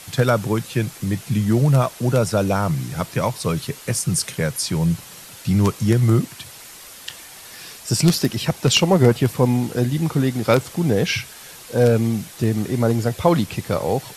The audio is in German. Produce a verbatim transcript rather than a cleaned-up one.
Tellerbrötchen mit Liona oder Salami. Habt ihr auch solche Essenskreationen, die nur ihr mögt? Das ist lustig. Ich habe das schon mal gehört hier vom äh, lieben Kollegen Ralf Gunesch, ähm, dem ehemaligen Sankt Pauli-Kicker auch.